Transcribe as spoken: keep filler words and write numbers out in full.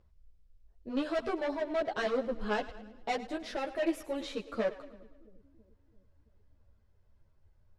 নিহত মোহাম্মদ আয়ুব ভাট একজন সরকারি স্কুল শিক্ষক।